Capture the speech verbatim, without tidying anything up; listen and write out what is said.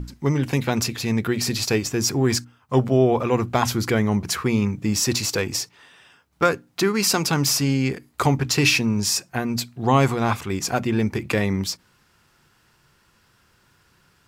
When we think of antiquity in the Greek city-states, there's always a war, a lot of battles going on between these city-states. But do we sometimes see competitions and rival athletes at the Olympic Games?